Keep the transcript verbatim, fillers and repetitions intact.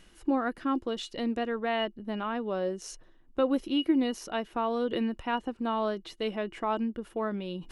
more accomplished and better read than I was, but with eagerness I followed in the path of knowledge they had trodden before me.